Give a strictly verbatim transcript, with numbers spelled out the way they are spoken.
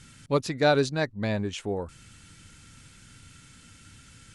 What's he got his neck bandaged for?